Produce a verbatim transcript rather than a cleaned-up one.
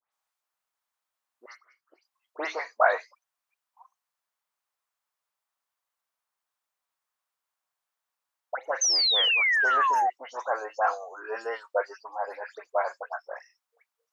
ठीक है, बाय। अच्छा ठीक है, ठेले से लिट्टी चोखा लेता हूँ, ले ले लूँगा जो तुम्हारे घर से बाहर बनाता है।